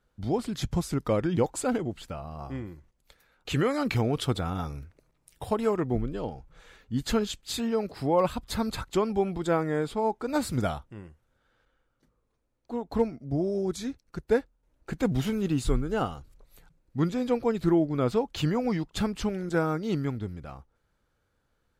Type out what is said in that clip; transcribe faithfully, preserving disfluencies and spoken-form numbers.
무엇을 짚었을까를 역산해 봅시다. 음. 김영현 경호처장 커리어를 보면요. 이천십칠년 구월 합참작전본부장에서 끝났습니다. 음. 그, 그럼 뭐지? 그때? 그때 무슨 일이 있었느냐? 문재인 정권이 들어오고 나서 김용우 육참총장이 임명됩니다.